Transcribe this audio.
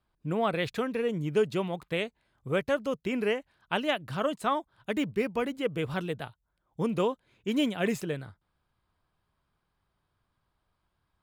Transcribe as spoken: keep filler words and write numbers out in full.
ᱱᱚᱶᱟ ᱨᱮᱥᱴᱩᱨᱮᱱᱴ ᱨᱮ ᱧᱤᱫᱟᱹ ᱡᱚᱢ ᱚᱠᱛᱮ ᱳᱭᱮᱴᱟᱨ ᱫᱚ ᱛᱤᱱᱨᱮ ᱟᱞᱮᱭᱟᱜ ᱜᱷᱟᱨᱚᱸᱡᱽ ᱥᱟᱶ ᱟᱹᱰᱤ ᱵᱮᱼᱵᱟᱹᱲᱤᱡᱼᱮ ᱵᱮᱣᱦᱟᱨ ᱞᱮᱫᱟ ᱩᱱᱫᱚ ᱤᱧᱤᱧ ᱟᱹᱲᱤᱥ ᱞᱮᱱᱟ ᱾